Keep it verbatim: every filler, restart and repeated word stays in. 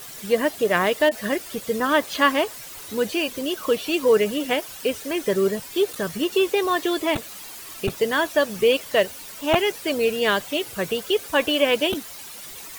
यह किराए का घर कितना अच्छा है। मुझे इतनी खुशी हो रही है, इसमें ज़रूरत की सभी चीज़ें मौजूद हैं। इतना सब देखकर हैरत से मेरी आंखें फटी की फटी रह गईं।